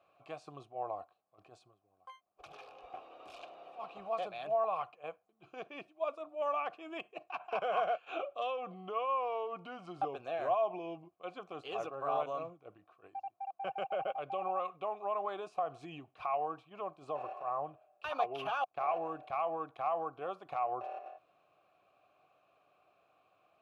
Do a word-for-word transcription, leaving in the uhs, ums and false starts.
I guess him as Warlock. I'll guess him as Warlock. Fuck, he wasn't hey, Warlock. He wasn't Warlock, is he? Oh no, this is Up a problem. Imagine if there's is a problem. Right now. That'd be crazy. I don't don't run away this time, Z, you coward. You don't deserve a crown. I'm coward, a coward. Coward, coward, coward. There's the coward.